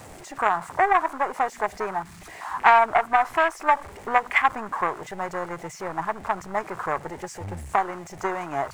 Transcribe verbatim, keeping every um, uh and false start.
to graph. Oh, I haven't got the photograph, Dina. Um, of my first log, log cabin quilt, which I made earlier this year, and I hadn't planned to make a quilt, but it just sort of fell into doing it.